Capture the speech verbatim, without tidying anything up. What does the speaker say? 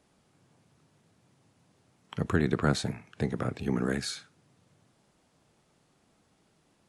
are pretty depressing. Think about the human race.